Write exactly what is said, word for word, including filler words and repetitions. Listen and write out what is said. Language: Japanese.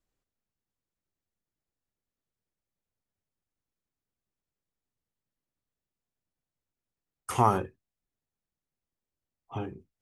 はい。はい。